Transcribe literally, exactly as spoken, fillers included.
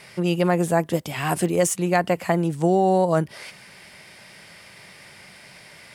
Wie immer gesagt wird, ja, für die erste Liga hat er kein Niveau und